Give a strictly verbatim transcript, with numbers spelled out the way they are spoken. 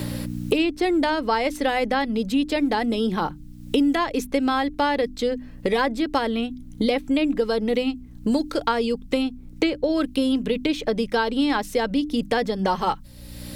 एह् झंडा वायसराय दा निजी झंडा नेईं हा। इं'दा इस्तेमाल भारत च राज्यपालें, लेफ्टिनेंट गवर्नरें, मुक्ख आयुक्तें ते होर केईं ब्रिटिश अधिकारियें आसेआ बी कीता जंदा हा।